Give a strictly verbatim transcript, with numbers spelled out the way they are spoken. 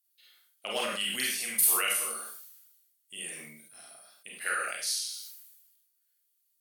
I want to be with him forever in uh, in paradise.